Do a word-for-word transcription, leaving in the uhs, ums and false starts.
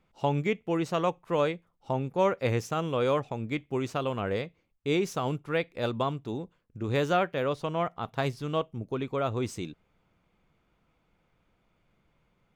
সংগীত পৰিচালকত্ৰয় শংকৰ-এহছান লয়ৰ সংগীত পৰিচালনাৰে এই ছাউণ্ডট্ৰেক এলবামটো দুহেজাৰ তেৰ চনৰ আঠাইশ জুনত মুকলি কৰা হৈছিল।